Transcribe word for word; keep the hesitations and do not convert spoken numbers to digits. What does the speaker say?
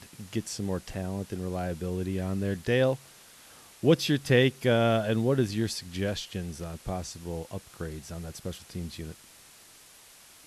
get some more talent and reliability on there. Dale, what's your take, uh, and what is your suggestions on possible upgrades on that special teams unit?